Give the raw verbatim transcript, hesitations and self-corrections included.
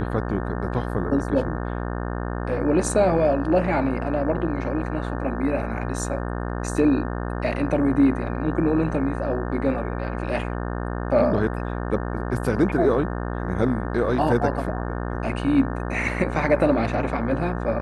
بيفاديو، ده تحفه الابلكيشن بالظبط. ده. آه، ولسه هو والله يعني انا برضو مش هقول لك انها فتره كبيره، انا لسه ستيل يعني انترميديت، يعني ممكن نقول انترميديت او بيجنر يعني في الاخر. ف كله هيطلع. طب استخدمت الاي اه اي؟ يعني هل الاي اي اه اه فادك في طبعا ال- اكيد. في حاجات انا مش عارف اعملها،